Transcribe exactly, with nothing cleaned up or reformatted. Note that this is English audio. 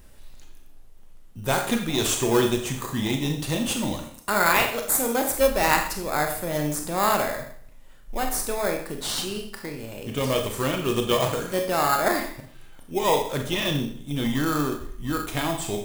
That could be a story that you create intentionally. All right, so let's go back to our friend's daughter. What story could she create? You're talking about the friend or the daughter? The daughter. Well, again, you know, your your counsel